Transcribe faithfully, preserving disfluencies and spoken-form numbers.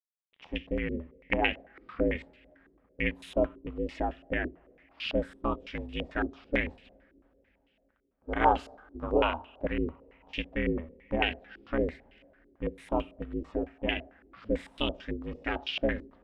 четыре, пять, шесть, пятьсот пятьдесят пять, шестьсот шестьдесят шесть. Раз, два, три, четыре, пять, шесть, пятьсот пятьдесят пять, шестьсот шестьдесят шесть.